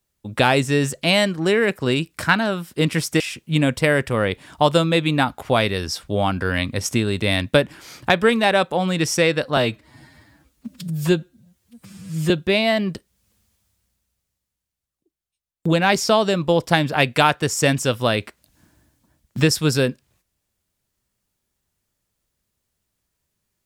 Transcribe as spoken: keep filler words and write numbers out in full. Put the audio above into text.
guises and lyrically kind of interesting, you know, territory, although maybe not quite as wandering as Steely Dan. But I bring that up only to say that, like, the the band, when I saw them both times, I got the sense of, like, this was a